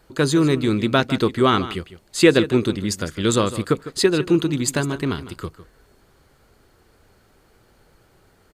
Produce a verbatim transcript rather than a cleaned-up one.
occasione di un dibattito più ampio, sia dal punto di vista filosofico, sia dal punto di vista matematico.